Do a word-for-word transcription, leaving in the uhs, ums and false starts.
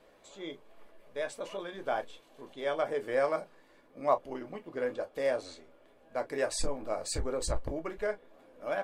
desta solenidade, porque ela revela um apoio muito grande à tese da criação da segurança pública, não é?